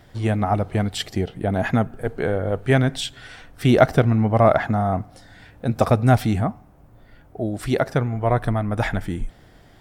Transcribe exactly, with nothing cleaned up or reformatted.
على بيانيتش كتير. يعني احنا بيانيتش في اكتر من مباراة احنا انتقدنا فيها، وفي اكتر من مباراة كمان مدحنا فيه.